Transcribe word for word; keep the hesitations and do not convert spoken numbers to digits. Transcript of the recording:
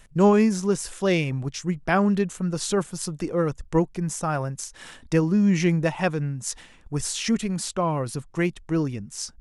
Noiseless flame which rebounded from the surface of the earth broke in silence, deluging the heavens with shooting stars of great brilliance.